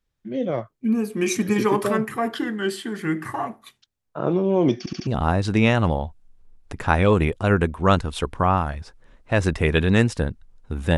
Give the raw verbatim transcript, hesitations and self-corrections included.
Mais là, Punaise, mais je suis déjà en c'était train de pas. craquer, monsieur, je craque. Ah non, mais tout. Eyes of the animal. The coyote uttered a grunt of surprise, hesitated an instant, then